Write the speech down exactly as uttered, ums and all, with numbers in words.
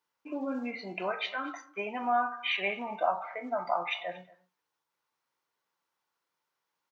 Prüfungen müssen Deutschland, Dänemark, Schweden und auch Finnland ausstellen.